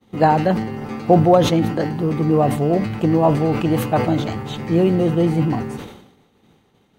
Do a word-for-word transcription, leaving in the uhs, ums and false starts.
Roubou a gente do, do meu avô, porque meu avô queria ficar com a gente, eu e meus dois irmãos.